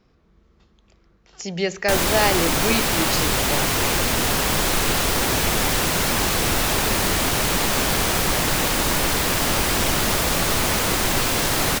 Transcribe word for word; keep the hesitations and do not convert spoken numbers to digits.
Тебе сказали выключиться.